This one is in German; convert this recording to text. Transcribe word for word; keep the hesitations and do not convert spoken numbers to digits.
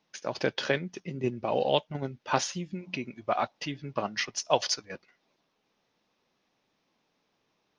ist auch der Trend in den Bauordnungen passiven gegenüber aktiven Brandschutz aufzuwerten.